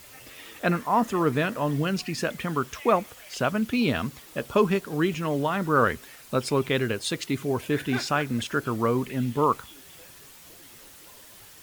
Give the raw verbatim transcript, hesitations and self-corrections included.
And an author event on Wednesday, September twelfth, seven p.m. at Pohick Regional Library. That's located at sixty-four fifty Seiden Stricker Road in Burke.